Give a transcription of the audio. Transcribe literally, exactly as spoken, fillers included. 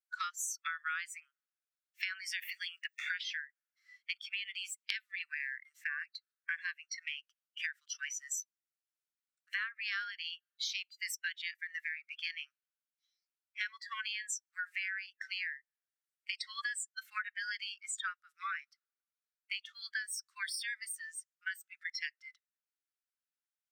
Costs are rising. Families are feeling the pressure, and communities everywhere, in fact, are having to make careful choices. That reality shaped this budget from the very beginning. Hamiltonians were very clear. They told us affordability is top of mind. They told us core services must be protected.